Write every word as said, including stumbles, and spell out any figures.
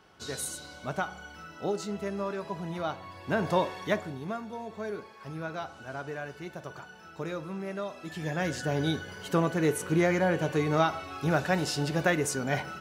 です。また王神天皇陵古墳にはなんと約にまんぼんを超える埴輪が並べられていたとか、これを文明の息がない時代に人の手で作り上げられたというのはにわかに信じがたいですよね。